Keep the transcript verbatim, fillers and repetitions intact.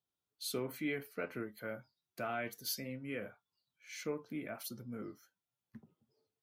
Sophia Frederica died the same year, shortly after the move.